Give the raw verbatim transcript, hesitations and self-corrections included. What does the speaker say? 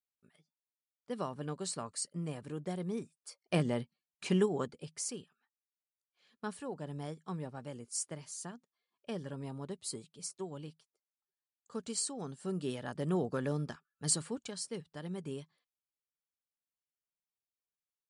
mig. Det var väl något slags neurodermit eller klådexem. Man frågade mig om jag var väldigt stressad eller om jag mådde psykiskt dåligt. Kortison fungerade någorlunda, men så fort jag slutade med det